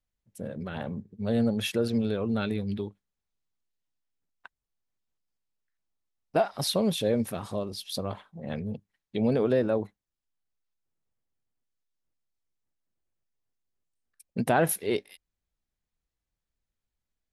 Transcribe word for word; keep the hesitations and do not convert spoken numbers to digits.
مع ما مش لازم اللي قلنا عليهم دول. لا اصلا مش هينفع خالص بصراحة يعني، يموني قليل أوي. انت عارف ايه؟